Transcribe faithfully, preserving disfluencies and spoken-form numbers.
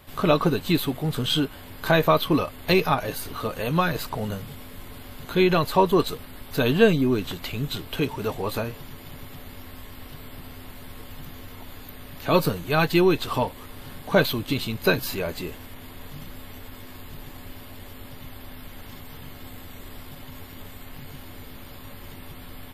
克劳克的技术工程师开发出了 A R S 和 M I S 功能，可以让操作者在任意位置停止退回的活塞。调整压接位置后，快速进行再次压接。